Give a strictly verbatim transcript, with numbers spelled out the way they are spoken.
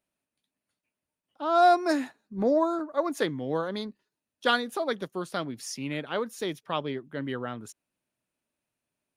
Um, more. I wouldn't say more. I mean, Johnny, it's not like the first time we've seen it. I would say it's probably going to be around this.